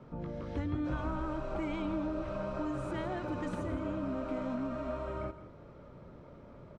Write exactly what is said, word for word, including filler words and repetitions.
And nothing was ever the same again.